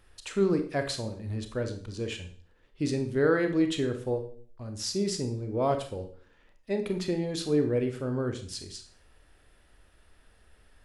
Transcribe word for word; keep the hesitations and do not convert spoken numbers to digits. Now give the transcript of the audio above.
is truly excellent in his present position. He's invariably cheerful, unceasingly watchful, and continuously ready for emergencies.